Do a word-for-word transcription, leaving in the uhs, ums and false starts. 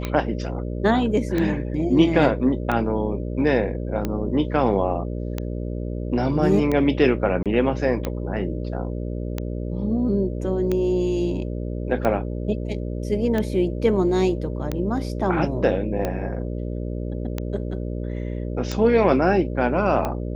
ないじゃん。ないですもんね。にかん、あのね、あのにかんは何万人が見てるから見れませんとかないじゃん。本当に。だから、次の週行ってもないとかありましたもん。あったよね。そういうのがないから、